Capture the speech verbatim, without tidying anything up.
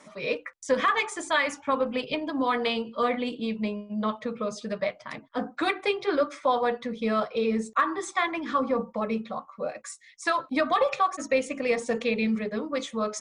week. So have exercise probably in the morning, early evening, not too close to the bedtime. A good thing to look forward to here is understanding how your body clock works. So your body clock is basically a circadian rhythm, which works